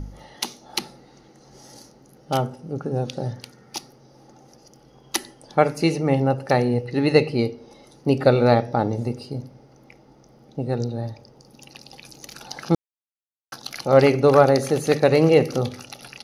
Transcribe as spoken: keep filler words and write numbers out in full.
हाथ रुक जाता है। हर चीज़ मेहनत का ही है, फिर भी देखिए निकल रहा है पानी, देखिए निकल रहा है। और एक दो बार ऐसे ऐसे करेंगे तो